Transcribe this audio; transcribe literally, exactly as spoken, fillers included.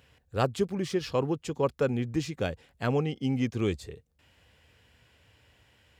রাজ্য পুলিশের সর্বোচ্চ কর্তার নির্দেশিকায় এমনই ইঙ্গিত রয়েছে।